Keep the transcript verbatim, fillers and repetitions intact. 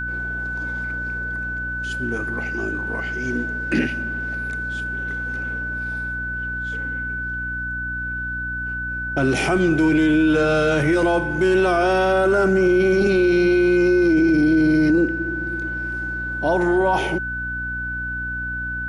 بسم الله الرحمن الرحيم الحمد لله رب العالمين الرحمن